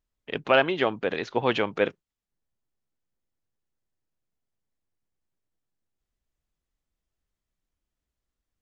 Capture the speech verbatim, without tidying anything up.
Eh, para mí, Jumper, escojo Jumper.